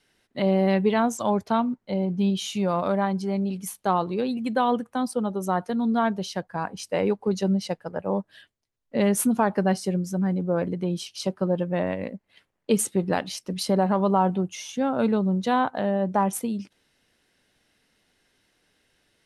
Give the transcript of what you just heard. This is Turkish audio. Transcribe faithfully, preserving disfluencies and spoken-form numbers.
Eee, biraz ortam, eee, değişiyor. Öğrencilerin ilgisi dağılıyor. İlgi dağıldıktan sonra da zaten onlar da şaka, işte, yok hocanın şakaları, o, eee, sınıf arkadaşlarımızın, hani, böyle değişik şakaları ve espriler, işte, bir şeyler havalarda uçuşuyor. Öyle olunca, eee, derse ilgi